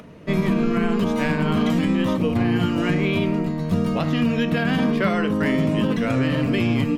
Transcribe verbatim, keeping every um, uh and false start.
Around this town in this slow down rain, watching the time Charlie friend is driving me insane.